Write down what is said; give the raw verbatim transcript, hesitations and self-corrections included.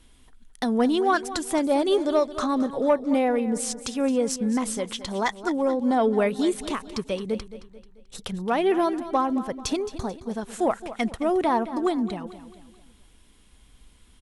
And when he wants to send any little common, ordinary, mysterious message to let the world know where he's captivated, he can write it on the bottom of a tin plate with a fork and throw it out of the window.